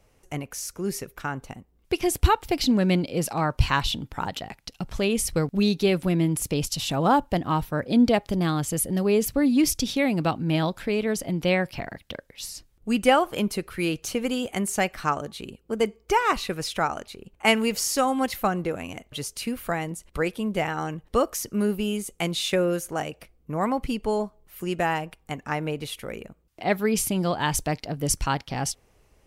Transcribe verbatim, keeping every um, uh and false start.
and exclusive content. Because Pop Fiction Women is our passion project, a place where we give women space to show up and offer in-depth analysis in the ways we're used to hearing about male creators and their characters. We delve into creativity and psychology with a dash of astrology, and we have so much fun doing it. Just two friends breaking down books, movies, and shows like Normal People, Fleabag, and I May Destroy You. Every single aspect of this podcast